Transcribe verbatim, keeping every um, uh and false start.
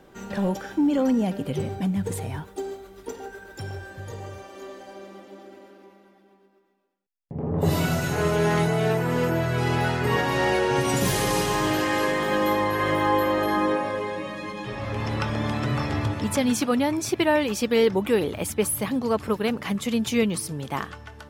더욱 흥미로운 이야기들을 만나보세요. 이천이십오 년 십일월 이십일 목요일 에스비에스 한국어 프로그램 간추린 주요 뉴스입니다.